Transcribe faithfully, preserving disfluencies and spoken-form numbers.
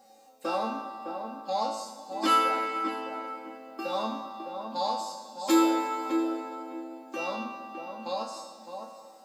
thumb, thumb, pause, pause, thumb, thumb, pause, pause, thumb, thumb, pause, pause.